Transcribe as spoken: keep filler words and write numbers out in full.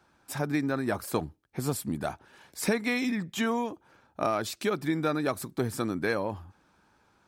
사드린다는 약속 했었습니다. 세계 일주 아, 시켜드린다는 약속도 했었는데요.